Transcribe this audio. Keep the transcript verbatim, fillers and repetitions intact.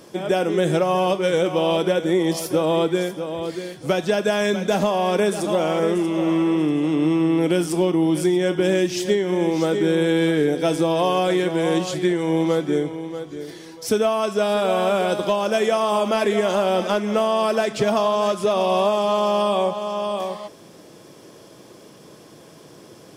در محراب عبادت ایستاده وجد عندها رزقا، رزق و روزی بهشتی اومده، غذای بهشتی اومده. صدا زد قال یا مریم انا لک هذا،